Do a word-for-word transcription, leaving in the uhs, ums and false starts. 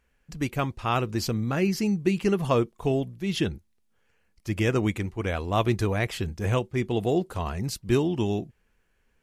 to become part of this amazing beacon of hope called Vision. Together we can put our love into action to help people of all kinds build or